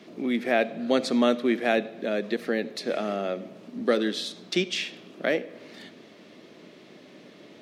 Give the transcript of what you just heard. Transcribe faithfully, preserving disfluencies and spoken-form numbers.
We've had, once a month, we've had uh, different uh, brothers teach, right?